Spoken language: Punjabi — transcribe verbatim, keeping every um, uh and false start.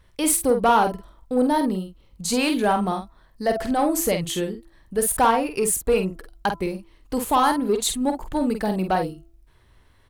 ਇਸ ਤੋਂ ਬਾਅਦ ਉਨ੍ਹਾਂ ਨੇ ਜੇਲ੍ਹ drama Lucknow central, the sky is pink ਅਤੇ ਤੂਫ਼ਾਨ ਵਿੱਚ ਮੁੱਖ ਭੂਮਿਕਾ ਨਿਭਾਈ।